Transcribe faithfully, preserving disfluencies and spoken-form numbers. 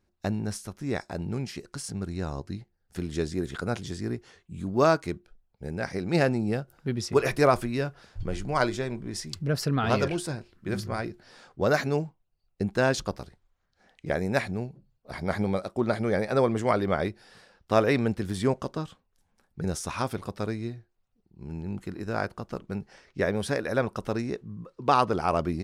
أن نستطيع أن ننشئ قسم رياضي في الجزيرة، في قناة الجزيرة، يواكب من الناحية المهنية بي بي سي والاحترافية مجموعة اللي جاي من بي بي سي بنفس المعايير. هذا مو سهل بنفس المعايير. ونحن إنتاج قطري، يعني نحن نحن أقول نحن يعني أنا والمجموعة اللي معي طالعين من تلفزيون قطر، من الصحافة القطرية، من يمكن إذاعة قطر، من يعني وسائل الإعلام القطرية، بعض العربية،